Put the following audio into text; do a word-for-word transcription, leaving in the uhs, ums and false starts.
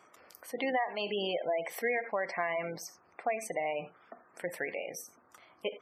So do that maybe like three or four times, twice a day, for three days. It